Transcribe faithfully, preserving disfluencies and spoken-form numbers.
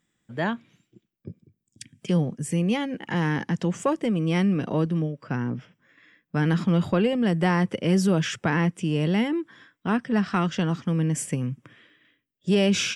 תודה. תראו, זה עניין, התרופות הן עניין מאוד מורכב, ואנחנו יכולים לדעת איזו השפעה תהיה להם, רק לאחר שאנחנו מנסים. יש